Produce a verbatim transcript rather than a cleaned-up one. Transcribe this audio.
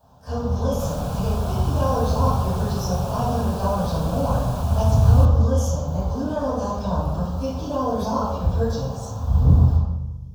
Code LISTEN to get fifty dollars off your purchase of five hundred dollars or more. That's code LISTEN at Blue Nile dot com for fifty dollars off your purchase.